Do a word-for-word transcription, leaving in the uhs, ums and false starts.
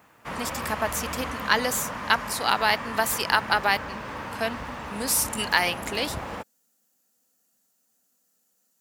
Nicht die Kapazitäten, alles abzuarbeiten, was sie abarbeiten könnten müssten eigentlich.